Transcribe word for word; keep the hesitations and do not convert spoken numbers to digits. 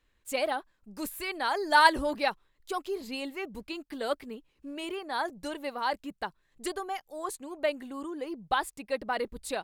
ਚਿਹਰਾ ਗੁੱਸੇ ਨਾਲ ਲਾਲ ਹੋ ਗਿਆ ਕਿਉਂਕਿ ਰੇਲਵੇ ਬੁਕਿੰਗ ਕਲਰਕ ਨੇ ਮੇਰੇ ਨਾਲ ਦੁਰਵਿਵਹਾਰ ਕੀਤਾ ਜਦੋਂ ਮੈਂ ਉਸ ਨੂੰ ਬੈਂਗਲੁਰੂ ਲਈ ਬੱਸ ਟਿਕਟ ਬਾਰੇ ਪੁੱਛਿਆ।